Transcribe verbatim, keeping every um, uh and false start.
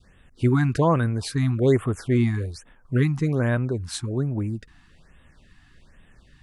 He went on in the same way for three years, renting land and sowing wheat.